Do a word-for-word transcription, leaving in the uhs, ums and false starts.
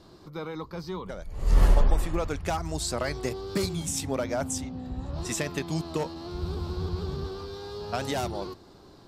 Perdere l'occasione. Vabbè. Ho configurato il Camus, rende benissimo ragazzi, si sente tutto. Andiamo.